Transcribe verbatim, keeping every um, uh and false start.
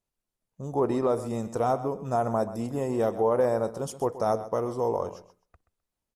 Um gorila havia entrado na armadilha e agora era transportado para o zoológico.